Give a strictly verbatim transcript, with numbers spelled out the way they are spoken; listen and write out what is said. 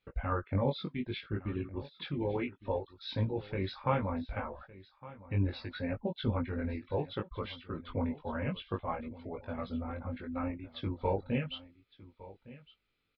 Power can also be distributed with two oh eight volt single-phase highline power. In this example, two hundred eight volts are pushed through twenty-four amps, providing four thousand nine hundred ninety-two volt amps.